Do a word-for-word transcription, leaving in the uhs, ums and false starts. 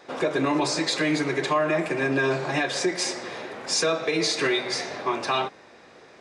Got the normal six strings in the guitar neck, and then uh, I have six sub bass strings on top.